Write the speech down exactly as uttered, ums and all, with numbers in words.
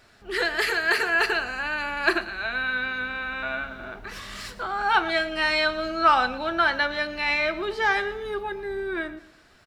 ทำยังไงอะมึงสอนกูหน่อยทำยังไงผู้ชายไม่มีคนอื่น